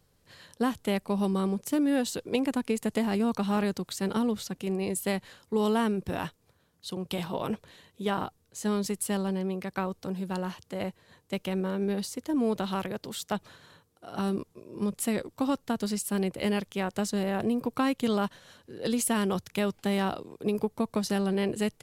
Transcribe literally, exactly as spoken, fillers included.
lähtee kohomaan, mutta se myös, minkä takia sitä tehdään joogaharjoituksen alussakin, niin se luo lämpöä sun kehoon. Ja se on sitten sellainen, minkä kautta on hyvä lähteä tekemään myös sitä muuta harjoitusta. Ähm, mutta se kohottaa tosissaan niitä energiatasoja ja niin kuin kaikilla lisää notkeutta ja niin kuin koko sellainen, se, että